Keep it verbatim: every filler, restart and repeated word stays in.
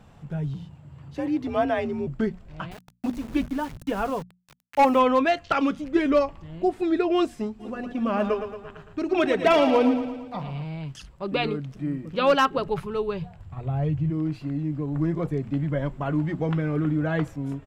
báyìí ṣé rí dìmánà ẹni mo gbé mo ti gbé kí láti àárọ̀ ọ̀nà ọ̀nà mẹ́ta mo ti gbé lọ kó fún mi lówó ń sìn ó bá ní kí n máa lọ torí kó mo dẹ̀ dáhùn wọn ni. ọ̀gbẹ́ni yàwó lápò ẹ̀ kò fún lówó ẹ̀. àlàyé kí ló ń ṣe yín gan gbogbo yín kò tẹ̀ débi báyẹn pariwo bí ìpọ́n mẹ́ran lórí ráìsì